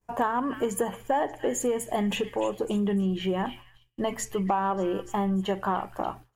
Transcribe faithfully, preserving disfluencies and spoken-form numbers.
Batam is the third busiest entry port to Indonesia, next to Bali and Jakarta.